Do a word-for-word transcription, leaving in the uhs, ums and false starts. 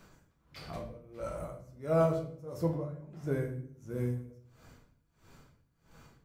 אבל הסוגיה שצריך לעסוק בה היום זה, זה